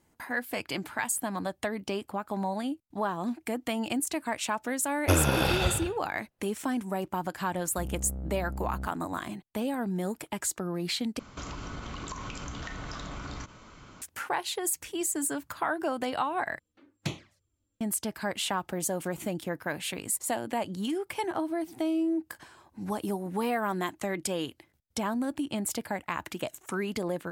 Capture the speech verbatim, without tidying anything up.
perfect impress them on the third date guacamole? Well, good thing Instacart shoppers are as picky as you are. They find ripe avocados like it's their guac on the line. They are milk expiration date. Precious pieces of cargo they are. Instacart shoppers overthink your groceries so that you can overthink what you'll wear on that third date. Download the Instacart app to get free delivery.